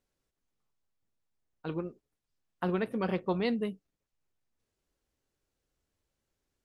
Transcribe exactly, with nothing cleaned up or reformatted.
¿Algún, alguna que me recomiende?